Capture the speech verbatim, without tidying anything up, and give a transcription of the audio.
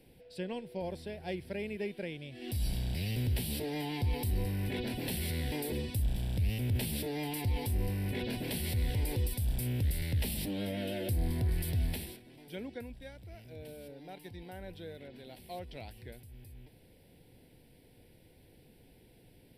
se non forse ai freni dei treni. Gianluca Annunziata, eh, marketing manager della Alltrack.